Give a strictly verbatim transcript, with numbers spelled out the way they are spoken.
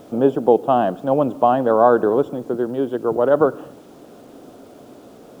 miserable times. No one's buying their art or listening to their music or whatever.